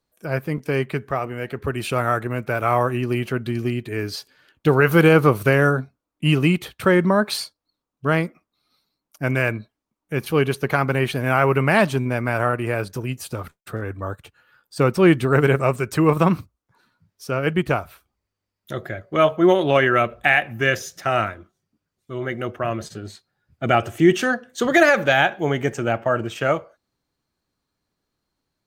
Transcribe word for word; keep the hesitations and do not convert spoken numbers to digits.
I think they could probably make a pretty strong argument that our Elite or Delete is derivative of their Elite trademarks, right? And then it's really just the combination. And I would imagine that Matt Hardy has Delete stuff trademarked. So it's really a derivative of the two of them. So it'd be tough. Okay. Well, we won't lawyer up at this time. We will make no promises about the future. So we're going to have that when we get to that part of the show.